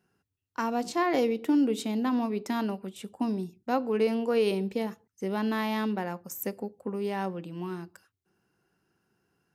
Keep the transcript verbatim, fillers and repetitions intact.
Abakyala ebitundu kyenda mu bitaano ku kikumi bagula engoye empya ze banaayambala ku Ssekukkulu ya buli mwaka.